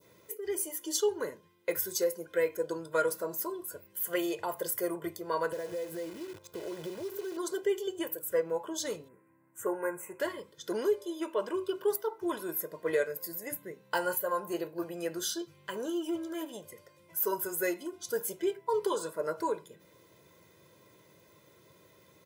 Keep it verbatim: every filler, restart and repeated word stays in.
Российский шоумен, экс-участник проекта «Дом-два. Ростом Солнца», в своей авторской рубрике «Мама дорогая» заявил, что Ольге Мосовой нужно приглядеться к своему окружению. Шоумен считает, что многие ее подруги просто пользуются популярностью звезды, а на самом деле в глубине души они ее ненавидят. Солнцев заявил, что теперь он тоже фанат Ольги.